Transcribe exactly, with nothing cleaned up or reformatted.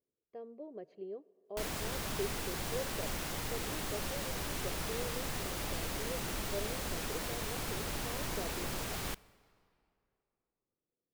तंबू मछलियों और आग फिश को छोड़कर सभी बचे हुए जंतुओं में मांसाहारी वर्णनतंत्र का मुख्य पाए जाते हैं।